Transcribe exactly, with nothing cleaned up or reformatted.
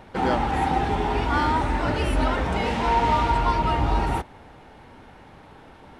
Yeah. Uh, what is your take on